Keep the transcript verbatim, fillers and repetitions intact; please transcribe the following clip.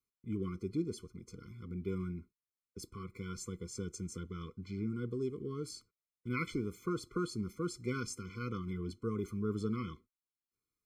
you wanted to do this with me today. I've been doing this podcast, like I said, since about June, I believe it was. And actually, the first person, the first guest I had on here was Brody from Rivers of Nile.